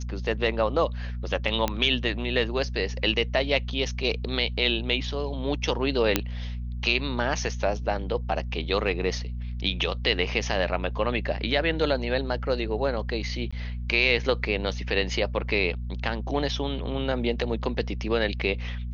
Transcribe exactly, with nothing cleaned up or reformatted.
que usted venga o no. O sea, tengo mil de, miles de huéspedes. El detalle aquí es que me, él me hizo mucho ruido el ¿qué más estás dando para que yo regrese? Y yo te deje esa derrama económica. Y ya viéndolo a nivel macro, digo, bueno, ok, sí, ¿qué es lo que nos diferencia? Porque Cancún es un, un ambiente muy competitivo en el que